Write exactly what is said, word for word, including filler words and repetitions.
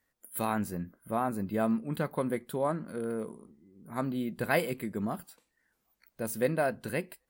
Wahnsinn, Wahnsinn. Die haben unter Konvektoren, äh, haben die Dreiecke gemacht, dass wenn da Dreck